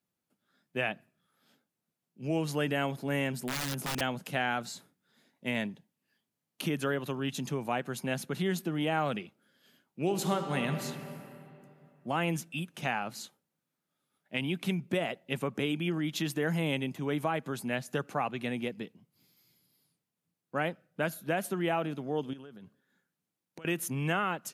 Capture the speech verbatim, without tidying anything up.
that wolves lay down with lambs, lions lay down with calves, and kids are able to reach into a viper's nest. But here's the reality. Wolves hunt lambs, lions eat calves, and you can bet if a baby reaches their hand into a viper's nest, they're probably going to get bitten. Right? That's, that's the reality of the world we live in. But it's not